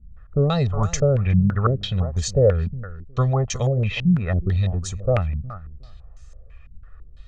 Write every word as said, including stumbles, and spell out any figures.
Her eyes were turned in the direction of the stairs, from which only she apprehended surprise.